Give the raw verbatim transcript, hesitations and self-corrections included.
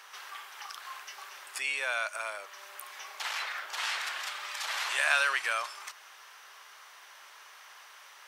The, uh, uh, yeah, there we go.